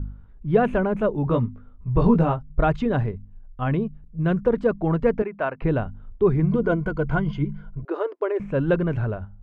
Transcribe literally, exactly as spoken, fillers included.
या सणाचा उगम बहुधा प्राचीन आहे आणि नंतरच्या कोणत्या तरी तारखेला तो हिंदू दंतकथांशी गहनपणे संलग्न झाला.